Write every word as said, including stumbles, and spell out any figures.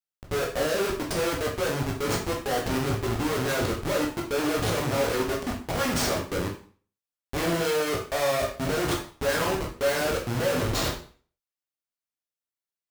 But all of the terrible things that this football team has been doing as of late, that they were somehow able to find something in their uh, most down bad moments.